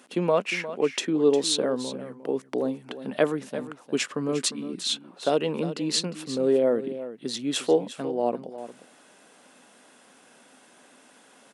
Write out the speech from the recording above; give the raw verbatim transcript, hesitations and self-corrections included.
Too much or too little ceremony are both blamed, and everything which promotes ease, without an indecent familiarity, is useful and laudable.